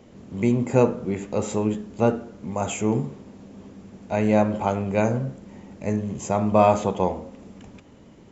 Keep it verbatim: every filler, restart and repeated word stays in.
Beancurd with Assorted Mushrooms Ayam Panggang and Sambal Sotong